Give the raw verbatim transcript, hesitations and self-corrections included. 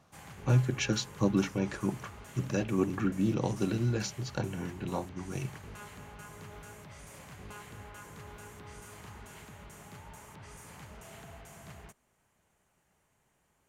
I could just publish my code, but that wouldn't reveal all the little lessons I learned along the way.